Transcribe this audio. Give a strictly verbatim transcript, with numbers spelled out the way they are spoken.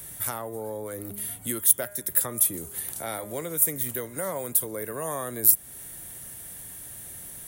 Powell, and you expect it to come to you. Uh, one of the things you don't know until later on is